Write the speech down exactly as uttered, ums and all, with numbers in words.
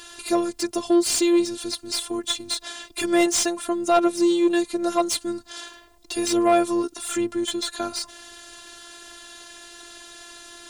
He collected the whole series of his misfortunes, commencing from that of the eunuch and the huntsman, to his arrival at the freebooter's castle.